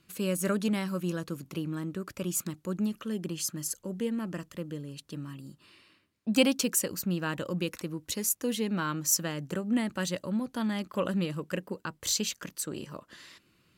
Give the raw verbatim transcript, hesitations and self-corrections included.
Je z rodinného výletu v Dreamlandu, který jsme podnikli, když jsme s oběma bratry byli ještě malí. Dědeček se usmívá do objektivu, přestože mám své drobné paže omotané kolem jeho krku a přiškrcuji ho.